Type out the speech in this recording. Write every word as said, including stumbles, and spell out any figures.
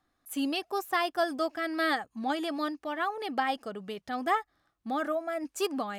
छिमेकको cycle दोकानमा मैले मन पराउने बाइकहरू भेट्टाउँदा म रोमाञ्चित भएँ।